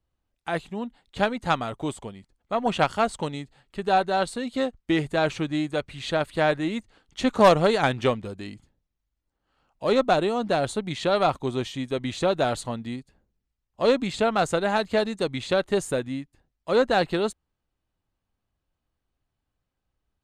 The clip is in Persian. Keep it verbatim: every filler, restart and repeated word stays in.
اکنون کمی تمرکز کنید و مشخص کنید که در درسایی که بهتر شده اید و پیشرفت کرده اید چه کارهایی انجام داده اید. آیا برای آن درس‌ها بیشتر وقت گذاشتید و بیشتر درس خواندید؟ آیا بیشتر مسئله حل کردید و بیشتر تست زدید؟ آیا در کلاس